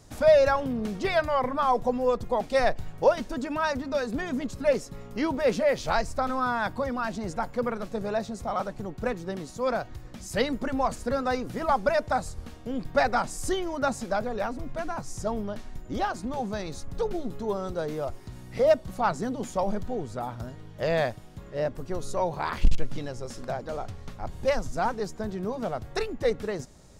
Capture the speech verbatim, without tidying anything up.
Feira, um dia normal como outro qualquer, oito de maio de dois mil e vinte e três, e o B G já está no ar com imagens da câmera da T V Leste instalada aqui no prédio da emissora, sempre mostrando aí Vila Bretas, um pedacinho da cidade, aliás, um pedação, né? E as nuvens tumultuando aí, ó, fazendo o sol repousar, né? É, é, porque o sol racha aqui nessa cidade, olha lá, apesar desse tanto de nuvem, olha lá, trinta e três